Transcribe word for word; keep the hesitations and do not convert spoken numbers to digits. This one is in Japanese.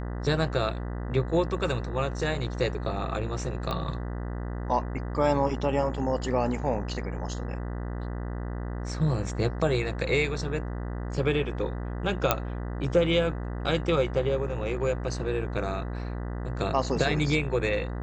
じゃあなんか、旅行とかでも友達会いに行きたいとかありませんか？あ、一回あの、イタリアの友達が日本来てくれましたね。そうなんですね。やっぱりなんか英語喋、喋れると、なんか、イタリア、相手はイタリア語でも英語やっぱ喋れるから、なんか、あ、そうです、そ第二うです。言語で